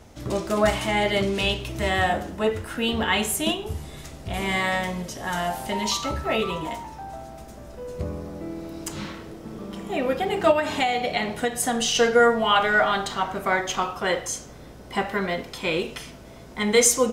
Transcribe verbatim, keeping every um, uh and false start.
We'll go ahead and make the whipped cream icing and uh, finish decorating it. Okay, we're going to go ahead and put some sugar water on top of our chocolate peppermint cake, and this will